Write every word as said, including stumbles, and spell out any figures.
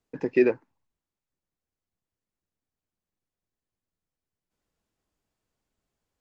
انت كده.